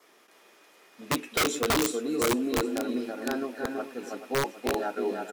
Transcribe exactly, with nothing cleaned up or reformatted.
Víctor Solís fue un militar mexicano que participó en la revolución.